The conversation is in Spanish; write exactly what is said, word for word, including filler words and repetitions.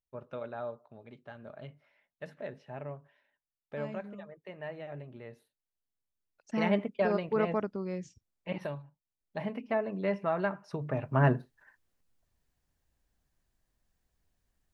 por todo lado, como gritando. Ay, es súper charro, pero Ay, no. O prácticamente nadie habla inglés. Y la sea, gente que todo habla puro inglés, portugués. eso, la gente que habla inglés lo habla súper mal.